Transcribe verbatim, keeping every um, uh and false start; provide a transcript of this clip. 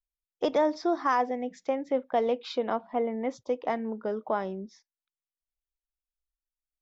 It also has an extensive collection of Hellenistic and Mughal coins.